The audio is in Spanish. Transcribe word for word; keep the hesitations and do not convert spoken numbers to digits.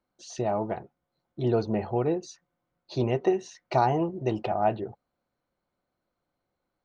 se ahogan, y los mejores jinetes caen del caballo.